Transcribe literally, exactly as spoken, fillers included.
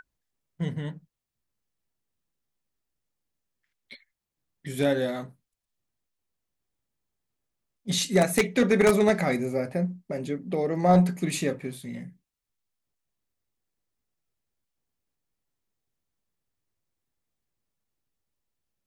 Hı hı. Güzel ya. İş, ya sektör de biraz ona kaydı zaten. Bence doğru mantıklı bir şey yapıyorsun yani.